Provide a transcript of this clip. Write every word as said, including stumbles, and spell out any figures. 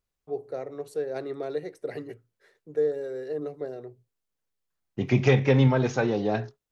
buscar, no sé, animales extraños de, de- en los médanos. ¿Y qué, qué, qué animales hay allá?